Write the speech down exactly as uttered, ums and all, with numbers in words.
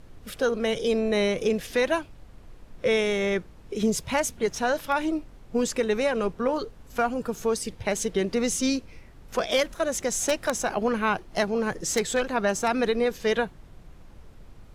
med en, øh, en fætter. Øh, hendes pas bliver taget fra hende. Hun skal levere noget blod, før hun kan få sit pas igen. Det vil sige, forældrene skal sikre sig, at hun, har, at hun har, seksuelt har været sammen med den her fætter.